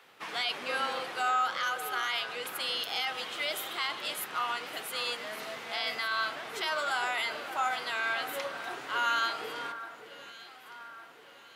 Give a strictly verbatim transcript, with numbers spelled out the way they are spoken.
Like you go outside and you see every tourist have its own cuisine, and uh, traveler and foreigners um,